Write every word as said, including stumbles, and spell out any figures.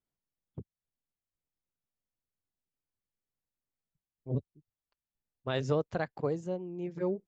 O- Mas outra coisa nível